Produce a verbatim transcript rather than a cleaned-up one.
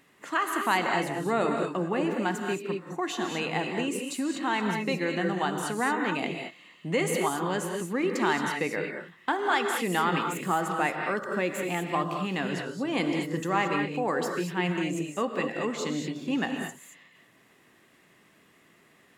Classified as rogue, a wave must be proportionately at least two times bigger than the one surrounding it. This one was three times bigger. Unlike tsunamis caused by earthquakes and volcanoes, wind is the driving force behind these open ocean behemoths.